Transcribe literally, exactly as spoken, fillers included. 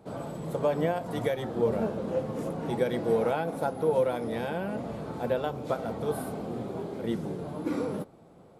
Sebanyak tiga ribu orang. tiga ribu orang, satu orangnya adalah empat ratus ribu.